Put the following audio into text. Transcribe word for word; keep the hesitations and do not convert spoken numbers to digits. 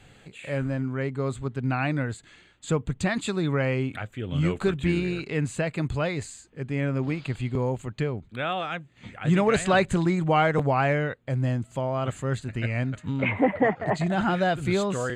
And then Ray goes with the Niners. So potentially, Ray, I feel you could be here. in second place at the end of the week if you go oh for two. Well, I, I you know what I it's am. like to lead wire to wire and then fall out of first at the end. Mm. Do you know how that feels?